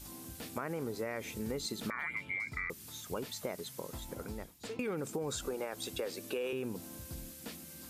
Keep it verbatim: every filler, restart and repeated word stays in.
My name is Ash, and this is my swipe status bar starting now. So you're in a full screen app such as a game,